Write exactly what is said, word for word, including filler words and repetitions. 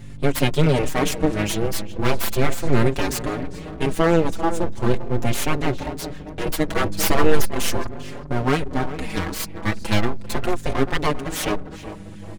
You're taking in fresh provisions, white steer from Madagascar, and filling with Ruffle Point where they shed their beds and took out the settlements ashore, where white bucked the house, but cattle took off the upper deck of ship.